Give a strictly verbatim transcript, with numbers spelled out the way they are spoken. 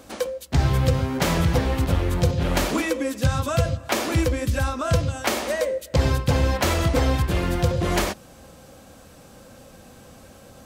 We be jamming, we be jamming, hey.